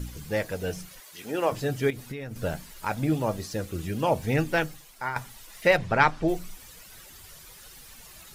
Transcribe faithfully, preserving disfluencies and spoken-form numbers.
nas décadas de mil novecentos e oitenta a mil novecentos e noventa, a FEBRAPO